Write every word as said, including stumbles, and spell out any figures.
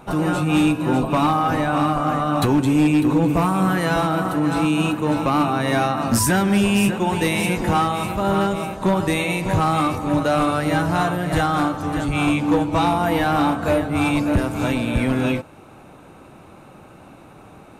तुझी को पाया, तुझी को पाया, तुझी को पाया। ज़मीं को देखा, फलक को देखा, खुदाया हर जा तुझी को पाया। कभी तख़य्युल